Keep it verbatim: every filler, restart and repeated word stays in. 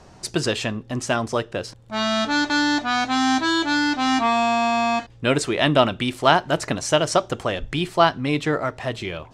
position and sounds like this. Notice we end on a B flat. That's going to set us up to play a B flat major arpeggio.